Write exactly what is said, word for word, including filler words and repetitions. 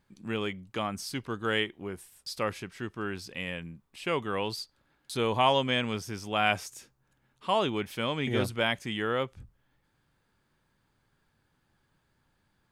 really gone super great with Starship Troopers and Showgirls. So Hollow Man was his last Hollywood film. He yeah. goes back to Europe.